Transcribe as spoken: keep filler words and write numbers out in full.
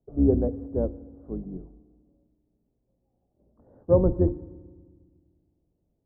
be a next step for you. Romans six